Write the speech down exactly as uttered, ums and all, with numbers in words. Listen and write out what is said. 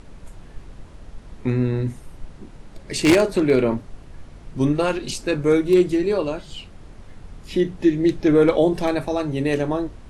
Hmm, şeyi hatırlıyorum. Bunlar işte bölgeye geliyorlar. Hittir mittir böyle on tane falan yeni eleman